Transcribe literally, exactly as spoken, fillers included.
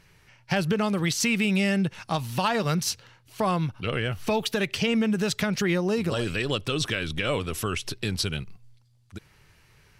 has been on the receiving end of violence from oh, yeah. folks that have came into this country illegally. They, they let those guys go the first incident.